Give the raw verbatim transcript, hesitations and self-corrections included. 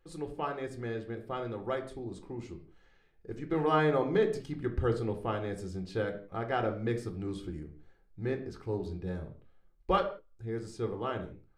Personal finance management, finding the right tool is crucial. If you've been relying on Mint to keep your personal finances in check, I got a mix of news for you. Mint is closing down. But here's the silver lining.